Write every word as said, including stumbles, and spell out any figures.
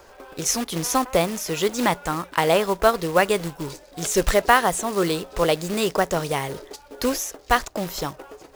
Ils sont une centaine ce jeudi matin à l'aéroport de Ouagadougou. Ils se préparent à s'envoler pour la Guinée équatoriale. Tous partent confiants.